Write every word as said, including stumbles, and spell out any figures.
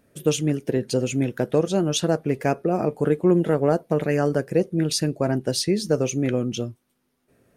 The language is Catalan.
dos mil tretze-dos mil catorze no serà aplicable el currículum regulat pel Reial Decret mil cent quaranta-sis de dos mil onze.